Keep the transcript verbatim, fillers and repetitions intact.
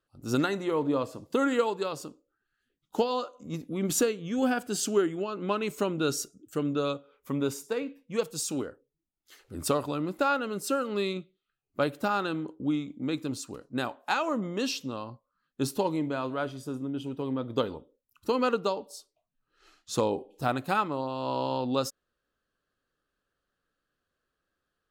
There's a ninety-year-old Yasam, thirty-year-old Yasam. Call. We say you have to swear. You want money from this, from the from the state. You have to swear. And certainly by Ktanim we make them swear. Now our Mishnah is talking about. Rashi says in the Mishnah we're talking about Gedolim. We're talking about adults. So Tanakama less.